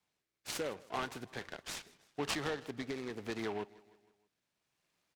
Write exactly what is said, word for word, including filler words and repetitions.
So, on to the pickups. What you heard at the beginning of the video were